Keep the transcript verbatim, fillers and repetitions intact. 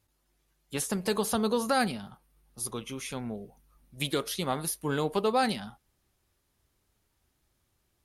Jestem tego samego zdania! Zgodził się muł. Widocznie mamy wspólne upodobania.